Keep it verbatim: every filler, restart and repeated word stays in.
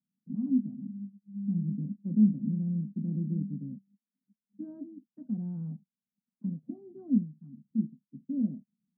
まあ、みたいな感じで、こうどんどん南に下るルートで、座ったから、あの、添乗員さんもついてきてて、